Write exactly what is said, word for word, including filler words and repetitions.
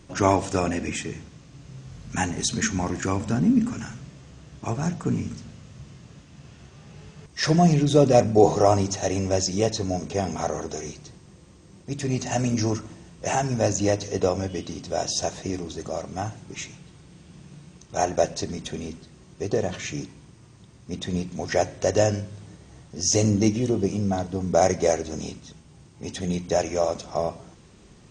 جاودانه بشه. من اسم شما رو جاودانه میکنم، باور کنید. شما این روزا در بحرانی ترین وضعیت ممکن قرار دارید. میتونید همینجور به همین وضعیت ادامه بدید و از صفحه روزگار محو بشید و البته میتونید بدرخشید. میتونید مجدداً زندگی رو به این مردم برگردونید. میتونید در یادها